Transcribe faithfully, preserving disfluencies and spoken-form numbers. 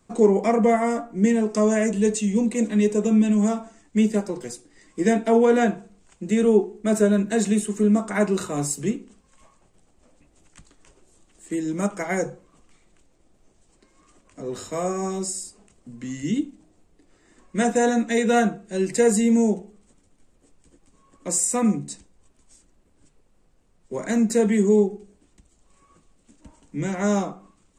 أذكر أربعة من القواعد التي يمكن أن يتضمنها ميثاق القسم. إذا أولا نديرو مثلا أجلس في المقعد الخاص بي، في المقعد الخاص بي. مثلا أيضا التزم الصمت وأنتبه مع